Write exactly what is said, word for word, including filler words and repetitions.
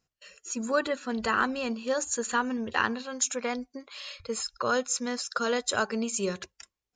Sie wurde von Damien Hirst zusammen mit anderen Studenten des Goldsmiths College organisiert.